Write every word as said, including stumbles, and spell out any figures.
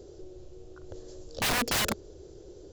лидер